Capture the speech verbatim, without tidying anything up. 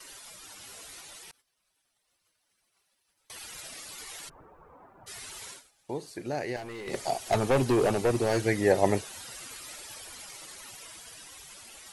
بص، لا يعني انا برضو انا برضو عايز اجي اعمل